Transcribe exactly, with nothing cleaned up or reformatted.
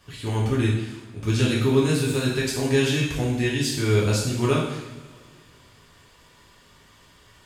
qui ont un peu les, on peut dire les coronesses de faire des textes engagés, prendre des risques à ce niveau-là.